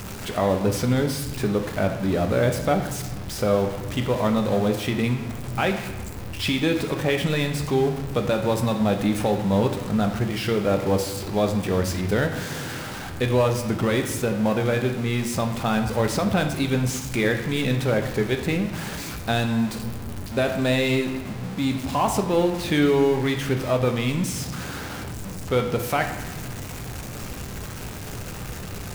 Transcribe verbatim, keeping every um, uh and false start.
our listeners to look at the other aspects. So people are not always cheating. I cheated occasionally in school, but that was not my default mode, and I'm pretty sure that was, wasn't yours either. It was the grades that motivated me sometimes, or sometimes even scared me into activity, and that may be possible to reach with other means, but the fact